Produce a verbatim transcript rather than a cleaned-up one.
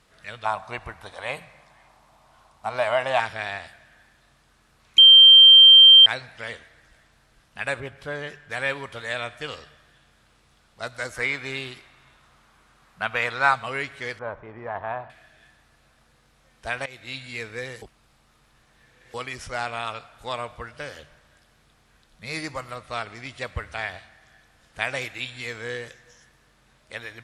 என்று நான் குறிப்பிட்டிருக்கிறேன். நல்ல வேளையாக நடைபெற்ற நிறைவுற்ற நேரத்தில் வந்த செய்தி நம்ம எல்லாம் மகிழ்ச்சி வைத்த செய்தியாக தடை நீங்கியது போலீசாரால் கோரப்பட்டு நீதிமன்றத்தால் விதிக்கப்பட்ட தடை நீங்கியது என்று